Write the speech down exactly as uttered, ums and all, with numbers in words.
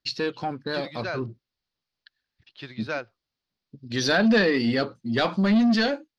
İşte komple Fikir güzel. akıl. Fikir güzel. Güzel de yap, yapmayınca